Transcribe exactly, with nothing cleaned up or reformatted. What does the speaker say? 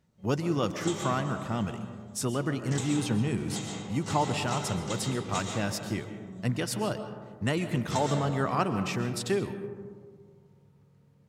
Whether you love true crime or comedy, celebrity interviews or news, you call the shots on what's in your podcast queue. And guess what? Now you can call them on your auto insurance too.